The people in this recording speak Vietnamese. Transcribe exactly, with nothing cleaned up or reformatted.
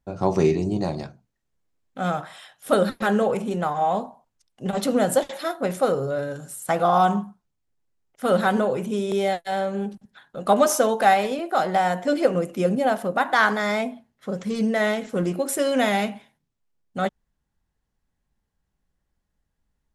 Khẩu vị thì như nào nhỉ? Ờ, phở Hà Nội thì nó nói chung là rất khác với phở ờ, Sài Gòn. Phở Hà Nội thì ờm, có một số cái gọi là thương hiệu nổi tiếng như là phở Bát Đàn này, phở Thìn này, phở Lý Quốc Sư này. Nói